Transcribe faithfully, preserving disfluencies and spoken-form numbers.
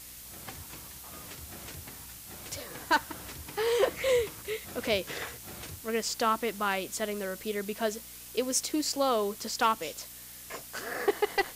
Okay, we're gonna stop it by setting the repeater because it was too slow to stop it.